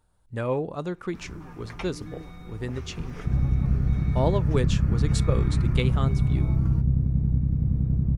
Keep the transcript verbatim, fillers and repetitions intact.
No other creature was visible within the chamber, all of which was exposed to Gahan's view.